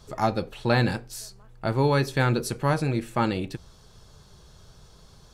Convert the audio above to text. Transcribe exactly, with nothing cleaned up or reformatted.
other planets, I've always found it surprisingly funny to